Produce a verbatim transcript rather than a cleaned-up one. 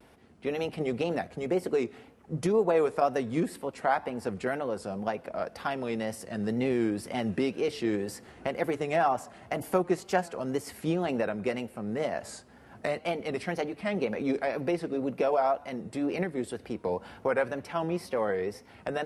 Do you know what I mean? Can you game that? Can you basically do away with all the useful trappings of journalism, like uh, timeliness and the news and big issues and everything else, and focus just on this feeling that I'm getting from this? And, and, and it turns out you can game it. You I basically would go out and do interviews with people, or have them tell me stories, and then